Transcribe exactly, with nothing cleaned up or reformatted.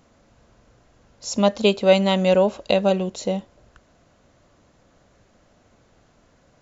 смотреть война миров эволюция